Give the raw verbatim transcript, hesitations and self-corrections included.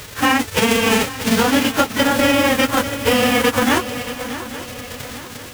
Eh, ¿dos helicópteros de, de, de, de CONAF?